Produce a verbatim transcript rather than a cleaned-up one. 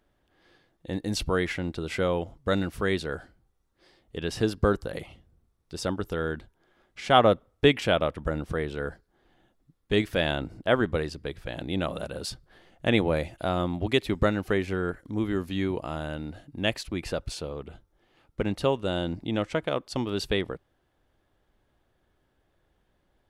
An inspiration to the show, Brendan Fraser. It is his birthday, December third. Shout out, big shout out to Brendan Fraser. Big fan. Everybody's a big fan. You know that is. Anyway, um, we'll get to a Brendan Fraser movie review on next week's episode. But until then, you know, check out some of his favorites.